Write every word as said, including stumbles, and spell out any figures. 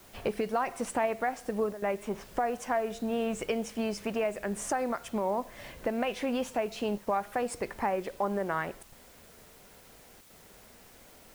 If you'd like to stay abreast of all the latest photos, news, interviews, videos and so much more, then make sure you stay tuned to our Facebook page On The Night.